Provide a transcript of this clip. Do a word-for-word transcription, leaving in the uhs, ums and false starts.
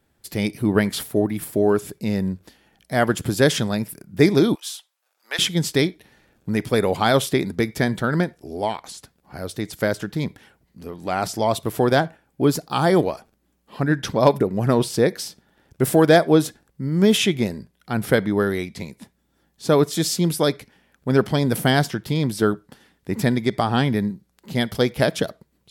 State, who ranks forty-fourth in average possession length, they lose. Michigan State, when they played Ohio State in the Big Ten tournament, lost. Ohio State's a faster team. The last loss before that was Iowa, one twelve to one oh six. Before that was Michigan on February eighteenth. So it just seems like when they're playing the faster teams, they're they tend to get behind and can't play catch up.